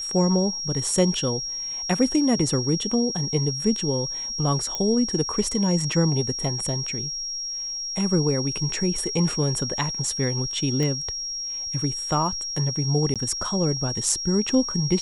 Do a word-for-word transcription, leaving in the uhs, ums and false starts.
formal but essential, everything that is original and individual belongs wholly to the Christianized Germany of the tenth century. Everywhere we can trace the influence of the atmosphere in which she lived. Every thought and every motive is colored by the spiritual condition